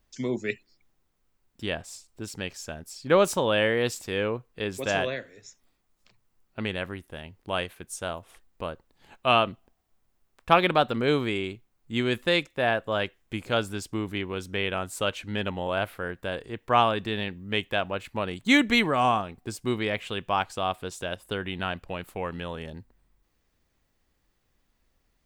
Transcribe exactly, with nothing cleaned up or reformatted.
movie. Yes, this makes sense. You know what's hilarious too is what's that. What's hilarious? I mean everything, life itself. But um, talking about the movie, you would think that like because this movie was made on such minimal effort that it probably didn't make that much money. You'd be wrong. This movie actually box officed at thirty-nine point four million.